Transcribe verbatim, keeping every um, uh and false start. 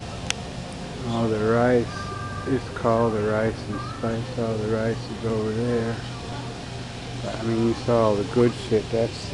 All the rice is called the rice and spice. All the rice is over there. I mean, you saw all the good shit. That's